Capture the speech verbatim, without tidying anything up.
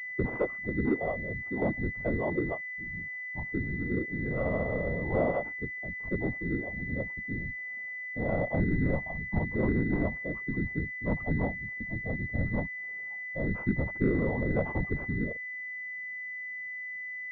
Je pense qu'on a eu la chance aussi